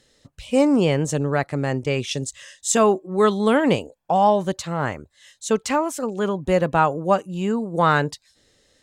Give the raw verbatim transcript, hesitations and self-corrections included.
opinions and recommendations. So we're learning all the time. So tell us a little bit about what you want